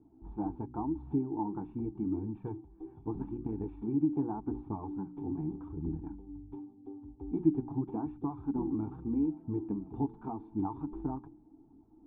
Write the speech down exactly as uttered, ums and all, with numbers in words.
Es werden ganz viele engagierte Menschen, die sich in dieser schwierigen Lebensphase um ihn kümmern. Ich bin der Kurt Eschbacher und möchte mich mit dem Podcast «Nachgefragt»